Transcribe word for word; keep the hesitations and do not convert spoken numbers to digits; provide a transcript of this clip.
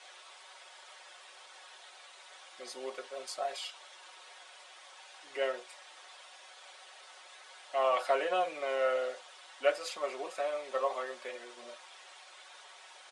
مظبوط الفرنس، عاش جامد. اه خلينا ن... دلوقتي مش مشغول، خلينا نجربها جيم تاني بإذن الله.